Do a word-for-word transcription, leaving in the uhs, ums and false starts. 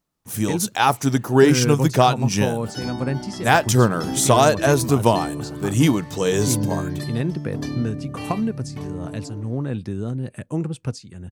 Fields after the creation of the cotton gin. Nat Turner saw it as divine that he would play his part. En anden debat med de kommende partiledere, altså nogle af lederne af ungdomspartierne,